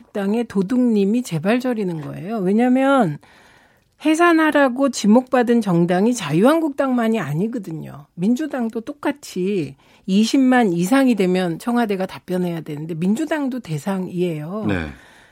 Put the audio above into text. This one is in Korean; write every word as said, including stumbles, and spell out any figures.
자유한국당의 도둑님이 제발 저리는 거예요. 왜냐하면 해산하라고 지목받은 정당이 자유한국당만이 아니거든요. 민주당도 똑같이 이십만 이상이 되면 청와대가 답변해야 되는데 민주당도 대상이에요. 네.